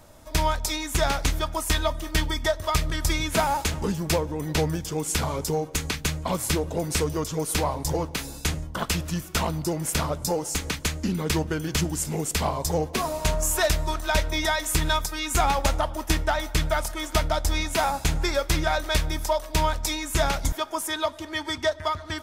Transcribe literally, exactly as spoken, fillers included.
More easier, if your pussy lucky me, we get back me visa. When you are run, go me just start up. As you come, so you just want cut. Cocky teeth condom start bust. Inna your belly juice must spark up. Set good like the ice in a freezer. What I put it tight, it a squeeze like a tweezer. Baby, I'll make the fuck more easier. If your pussy lucky me, we get back me